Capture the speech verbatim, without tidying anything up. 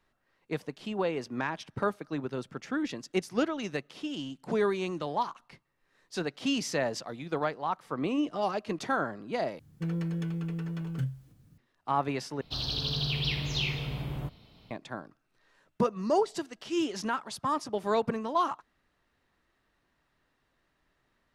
if the keyway is matched perfectly with those protrusions, it's literally the key querying the lock. So the key says, are you the right lock for me? Oh, I can turn, yay. Obviously, can't turn. But most of the key is not responsible for opening the lock.